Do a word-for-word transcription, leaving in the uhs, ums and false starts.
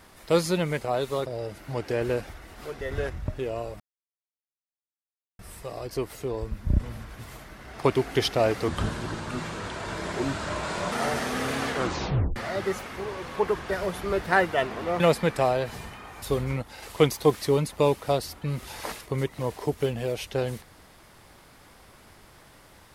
Das sind Metallwerk-Modelle. Äh, Modelle? Ja. Also für ähm, Produktgestaltung. Und das, das Produkt aus Metall dann, oder? Aus Metall. So ein Konstruktionsbaukasten, womit man Kuppeln herstellen.